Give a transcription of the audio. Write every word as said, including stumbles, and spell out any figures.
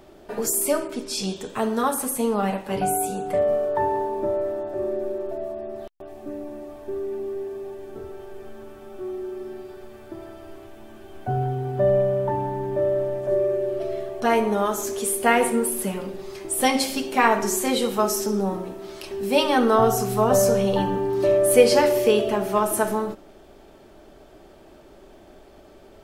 o seu pedido a Nossa Senhora Aparecida. Pai nosso que estais no céu, santificado seja o vosso nome. Venha a nós o vosso reino. Seja feita a vossa vontade.